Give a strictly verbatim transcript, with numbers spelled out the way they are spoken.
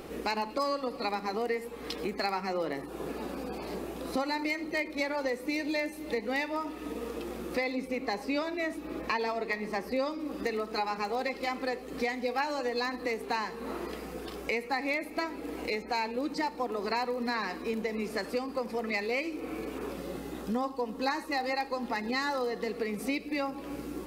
para todos los trabajadores y trabajadoras. Solamente quiero decirles de nuevo felicitaciones a la organización de los trabajadores que han, que han llevado adelante esta, esta gesta, esta lucha por lograr una indemnización conforme a ley. Nos complace haber acompañado desde el principio